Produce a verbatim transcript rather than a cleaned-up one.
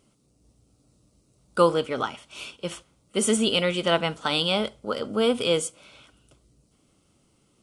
go live your life. If this is the energy that I've been playing it w- with is